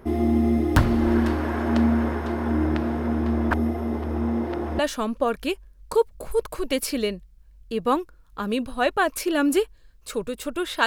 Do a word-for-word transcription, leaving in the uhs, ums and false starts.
সম্পর্কে খুব খুঁতখুঁতে ছিলেন এবং আমি ভয় পাচ্ছিলাম যে ছোট ছোট